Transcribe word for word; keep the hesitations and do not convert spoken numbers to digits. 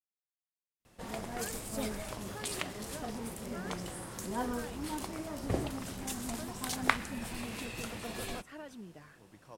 사라집니다.